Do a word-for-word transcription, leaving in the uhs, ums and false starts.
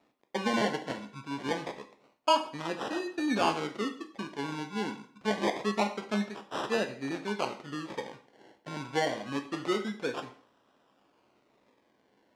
and then I became completely anxious. Often I'd sense and gather a group of people in a room, perhaps without the faintest certainty of the right to do so, and then make the good impression